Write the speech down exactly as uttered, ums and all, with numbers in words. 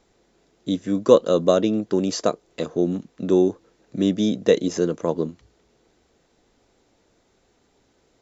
if you got A budding Tony Stark at home though maybe that isn't A problem